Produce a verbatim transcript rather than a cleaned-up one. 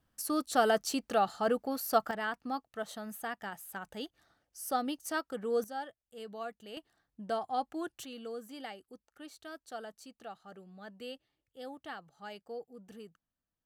so चलचित्रहरूको सकारात्मक प्रशंसाका साथै समीक्षक रोजर एबर्टले द अपु ट्रिलोजीलाई उत्कृष्ट चलचित्रहरूमध्ये एउटा भएको उद्धृत